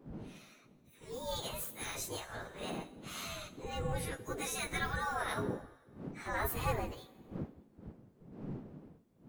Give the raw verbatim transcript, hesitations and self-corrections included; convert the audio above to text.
Nie, strašně blbě. Nemůžu udržet rovnováhu. Hlas Heleny.